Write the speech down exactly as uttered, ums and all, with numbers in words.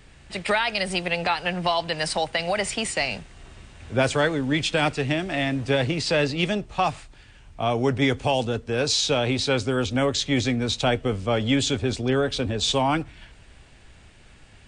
Dragon has even gotten involved in this whole thing. What is he saying? That's right. We reached out to him, and uh, he says even Puff uh, would be appalled at this. Uh, he says there is no excusing this type of uh, use of his lyrics and his song.